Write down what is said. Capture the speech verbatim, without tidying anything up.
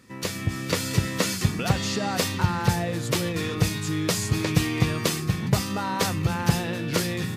Bloodshot eyes willing to sleep, but my mind drifts